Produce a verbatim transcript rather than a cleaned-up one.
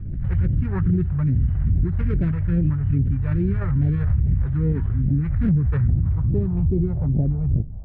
एक अच्छी voter list बने। दूसरे के कार्य से मॉनिटरिंग की जा रही है और हमारे जो इलेक्शन होते हैं उसको नीचे कंपेरिजन है।